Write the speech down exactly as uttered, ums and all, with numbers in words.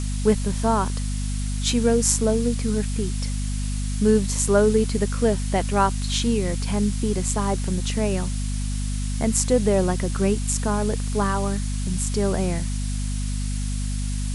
With the thought, she rose slowly to her feet, moved slowly to the cliff that dropped sheer ten feet aside from the trail, and stood there like a great scarlet flower in still air.